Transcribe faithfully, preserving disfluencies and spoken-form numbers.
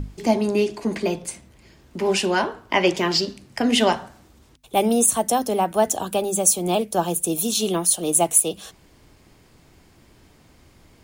Étaminée complète. Bourgeois avec un J comme joie. L'administrateur de la boîte organisationnelle doit rester vigilant sur les accès